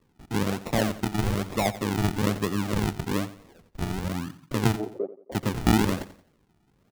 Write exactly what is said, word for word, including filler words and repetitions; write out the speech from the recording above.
you know, trying to figure out exactly what it was that we wanted to do. Um, so we will take a few